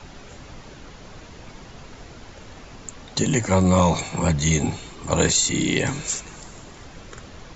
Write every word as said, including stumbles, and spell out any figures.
телеканал один россия.